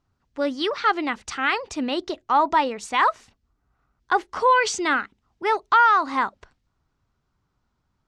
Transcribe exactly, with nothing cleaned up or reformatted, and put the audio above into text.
Will you have enough time to make it all by yourself? Of course not. We'll all help.